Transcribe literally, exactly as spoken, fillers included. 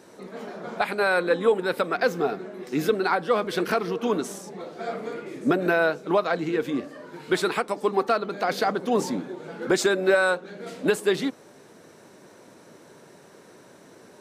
احنا اليوم اذا ثم ازمه يلزمنا نعالجوها باش نخرجوا تونس من الوضع اللي هي فيه، باش نحققوا المطالب نتاع الشعب التونسي، باش نستجيب